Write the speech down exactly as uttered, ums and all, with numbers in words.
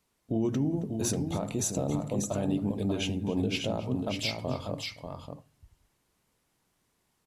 Urdu ist in Pakistan und einigen indischen Bundesstaaten Amtssprache.